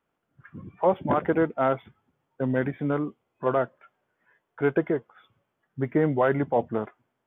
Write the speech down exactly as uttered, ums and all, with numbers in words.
First marketed as a medicinal product, Cretaceous became widely popular.